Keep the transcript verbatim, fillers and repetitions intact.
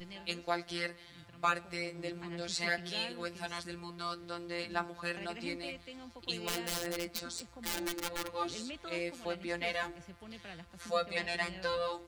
en cualquier parte del mundo, sea aquí o en zonas del mundo donde la mujer no tiene igualdad de derechos. Carmen de Burgos eh, fue pionera, fue pionera en todo.